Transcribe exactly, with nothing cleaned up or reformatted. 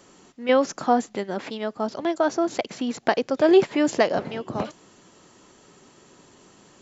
male's course than a female course oh my god so sexist but it totally feels like a male course